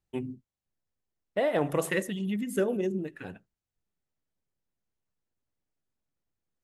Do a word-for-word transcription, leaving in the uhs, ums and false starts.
É, é um processo de divisão mesmo, né, cara?